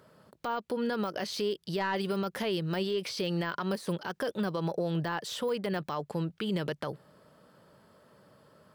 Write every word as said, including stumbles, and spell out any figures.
ꯄꯨꯝꯅꯃꯛ ꯑꯁꯤ ꯌꯥꯔꯤꯕꯃꯈꯩ ꯃꯌꯦꯛ ꯁꯦꯡꯅ ꯑꯃꯁꯨꯡ ꯑꯀꯛꯅꯕ ꯃꯑꯣꯡꯗ ꯁꯣꯏꯗꯅ ꯄꯥꯎꯈꯨꯝ ꯄꯤꯅꯕ ꯇꯧ꯫